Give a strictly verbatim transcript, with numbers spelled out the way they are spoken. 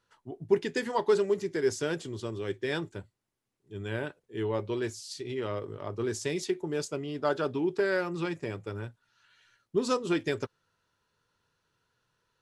Porque teve uma coisa muito interessante nos anos oitenta, né? Eu adolesci, a adolescência e começo da minha idade adulta é anos oitenta, né? Nos anos oitenta,